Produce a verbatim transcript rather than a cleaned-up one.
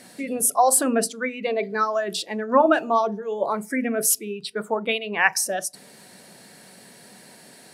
Students also must read and acknowledge an enrollment module on freedom of speech before gaining access to